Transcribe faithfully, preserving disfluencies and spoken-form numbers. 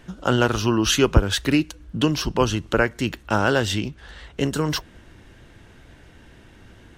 en la resolució per escrit d'un supòsit pràctic a elegir entre uns